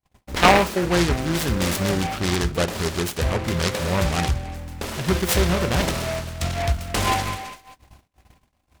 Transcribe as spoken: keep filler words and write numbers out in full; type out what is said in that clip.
Powerful way of using these newly created web pages to help you make more money. And who could say no to that?